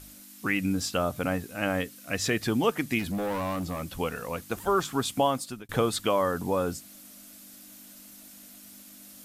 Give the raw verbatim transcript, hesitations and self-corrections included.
reading this stuff, and I and I, I say to him, look at these morons on Twitter. Like, the first response to the Coast Guard was,